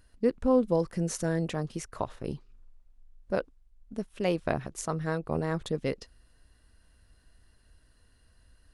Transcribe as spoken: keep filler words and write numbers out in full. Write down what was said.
Luitpold Wolkenstein drank his coffee, but the flavour had somehow gone out of it.